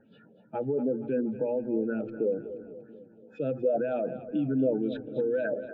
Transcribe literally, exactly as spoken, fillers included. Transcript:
I wouldn't have been ballsy enough to sub that out, even though it was correct.